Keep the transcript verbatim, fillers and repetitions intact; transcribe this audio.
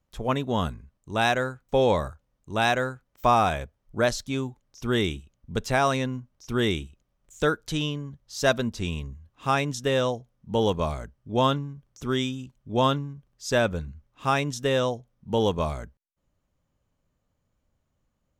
twenty-one. Ladder, four. Ladder, five. Rescue, three. Battalion, three. thirteen seventeen. Hinsdale Boulevard, one three one seven. Hinsdale Boulevard.